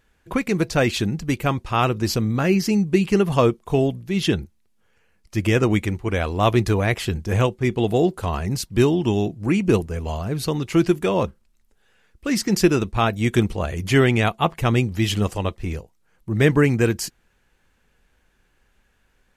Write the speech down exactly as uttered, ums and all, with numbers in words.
A quick invitation to become part of this amazing beacon of hope called Vision. Together we can put our love into action to help people of all kinds build or rebuild their lives on the truth of God. Please consider the part you can play during our upcoming Visionathon appeal, remembering that it's